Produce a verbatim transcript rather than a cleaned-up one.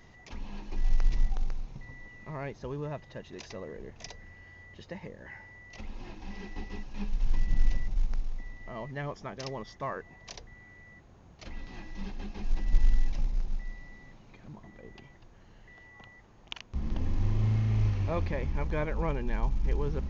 Alright, so we will have to touch the accelerator. Just a hair. Oh, now it's not going to want to start. Come on, baby. Okay, I've got it running now. It was a